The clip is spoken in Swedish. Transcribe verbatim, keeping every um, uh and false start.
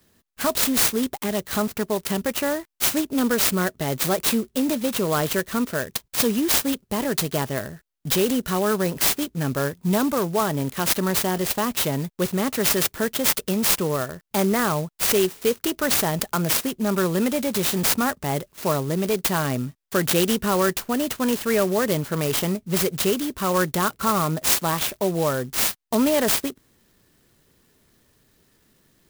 Helps you sleep at a comfortable temperature? Sleep Number smart beds let you individualize your comfort, so you sleep better together. J D Power ranks Sleep Number number one in customer satisfaction with mattresses purchased in-store. And now, save fifty percent on the Sleep Number Limited Edition smart bed for a limited time. For J D Power twenty twenty-three award information, visit j d power dot com slash awards. Only at a Sleep